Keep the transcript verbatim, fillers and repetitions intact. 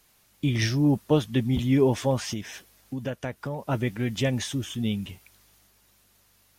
Il joue au poste de milieu offensif ou d'attaquant avec le Jiangsu Suning.